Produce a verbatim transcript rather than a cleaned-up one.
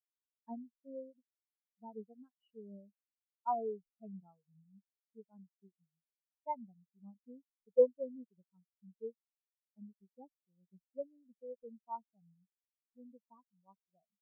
Unfilled, that is, I'm not sure. I'll hang it all in, see if I'm sweet enough. Send them if you want to, but don't blame me for the consequences. And with a gesture, as if flinging the whole thing far from me, turned his back and walked away.